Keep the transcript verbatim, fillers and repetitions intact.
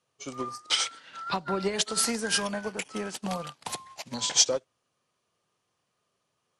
Pa bolje je što si izašao nego da ti je već mora. Znaš šta?